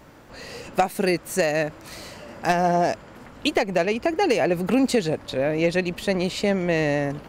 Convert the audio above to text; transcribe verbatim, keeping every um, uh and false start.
w Afryce i tak dalej, i tak dalej. Ale w gruncie rzeczy, jeżeli przeniesiemy